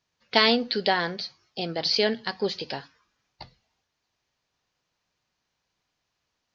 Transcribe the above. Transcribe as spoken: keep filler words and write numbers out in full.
Time to Dance en versión acústica.